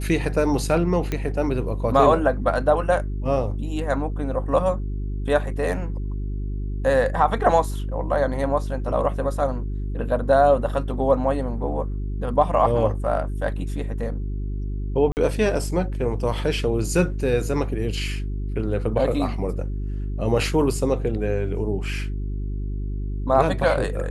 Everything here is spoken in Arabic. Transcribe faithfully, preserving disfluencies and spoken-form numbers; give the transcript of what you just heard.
في حيتان مسالمة وفي حيتان بتبقى ما اقول قاتلة. لك بقى دولة اه. فيها ممكن نروح لها، فيها حيتان. آه على فكرة مصر والله، يعني هي مصر، انت لو رحت مثلا الغردقة ودخلت جوه المية من جوه، ده البحر احمر، اه، ف... فاكيد في حيتان. هو بيبقى فيها أسماك متوحشة، وبالذات سمك القرش في ال- في البحر اكيد. الأحمر ده. آه، مشهور بالسمك ال- القروش. ما على لا، فكرة البحر